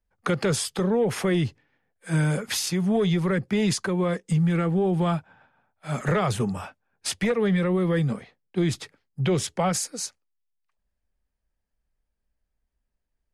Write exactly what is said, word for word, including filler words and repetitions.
катастрофой э, всего европейского и мирового э, разума с Первой мировой войной. То есть «Dos Passos»